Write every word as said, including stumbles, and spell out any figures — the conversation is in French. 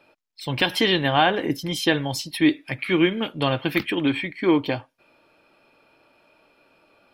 Son quartier général est initialement situé à Kurume dans la préfecture de Fukuoka.